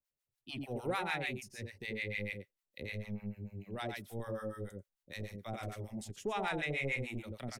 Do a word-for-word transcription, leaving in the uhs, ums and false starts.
equal rights, este, eh, rights for, eh, para los homosexuales y los, trans,